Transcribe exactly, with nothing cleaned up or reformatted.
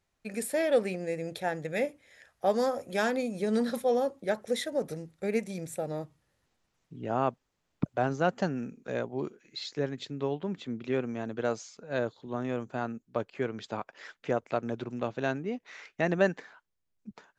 Bilgisayar alayım dedim kendime. Ama yani yanına falan yaklaşamadım. Öyle diyeyim sana. Ya ben zaten e, bu işlerin içinde olduğum için biliyorum yani biraz e, kullanıyorum falan bakıyorum işte ha- fiyatlar ne durumda falan diye. Yani ben